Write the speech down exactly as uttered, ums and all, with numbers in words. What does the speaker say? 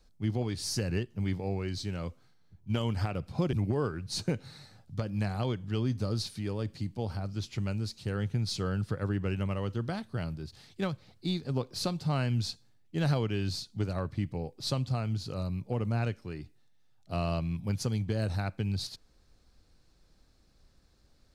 We've always said it, and we've always, you know, known how to put it in words. But now it really does feel like people have this tremendous care and concern for everybody, no matter what their background is. You know, even, look, sometimes, you know how it is with our people. Sometimes um, automatically, um, when something bad happens